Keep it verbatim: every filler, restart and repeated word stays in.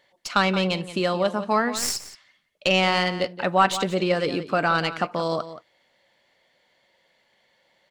timing and feel with a horse. And I watched a video that you put on a couple